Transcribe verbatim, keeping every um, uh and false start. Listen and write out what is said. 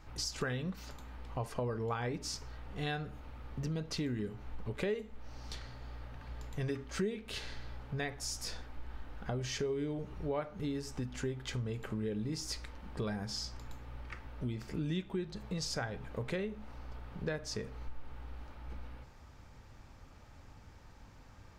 strength of our lights and the material. Okay, and the trick next, I will show you what is the trick to make realistic glass with liquid inside. Okay, that's it.